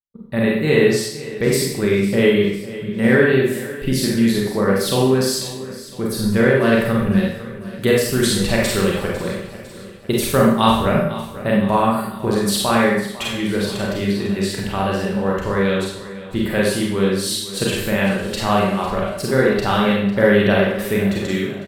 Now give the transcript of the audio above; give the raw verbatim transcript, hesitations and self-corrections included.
And it is basically a narrative piece of music where a soloist with some very light accompaniment gets through some text really quickly. It's from opera, and Bach was inspired to use recitatives in his cantatas and oratorios because he was such a fan of Italian opera. It's a very Italian, erudite thing to do.